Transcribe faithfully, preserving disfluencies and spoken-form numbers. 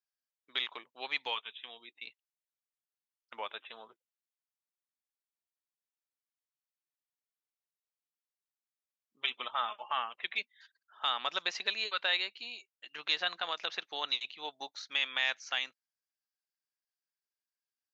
बिल्कुल, वो भी बहुत अच्छी मूवी थी। बहुत अच्छी मूवी। बिल्कुल, हाँ, हाँ, क्योंकि हाँ, मतलब बेसिकली ये बताया गया कि एजुकेशन का मतलब सिर्फ वो नहीं है कि वो बुक्स में मैथ, साइंस